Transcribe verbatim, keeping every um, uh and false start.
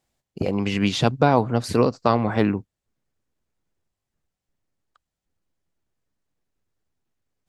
يعني مش بيشبع وفي نفس الوقت طعمه حلو.